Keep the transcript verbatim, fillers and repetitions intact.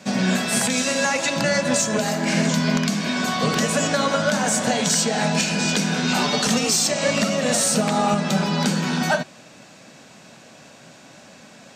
Feeling like a nervous wreck, living on my last paycheck. I'm a cliche in a song.